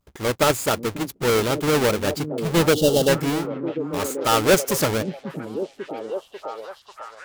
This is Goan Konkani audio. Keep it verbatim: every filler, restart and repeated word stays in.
लोतास जातकीच पळयला तुवें वर्गाची कितें कशें जाल्या ती अस्ताव्यस्त सगळें.